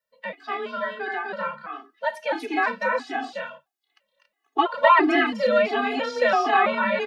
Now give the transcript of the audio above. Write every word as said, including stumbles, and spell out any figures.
at calling marco demo dot com. Let's get you back to the show. Welcome back to the two eight eight Show.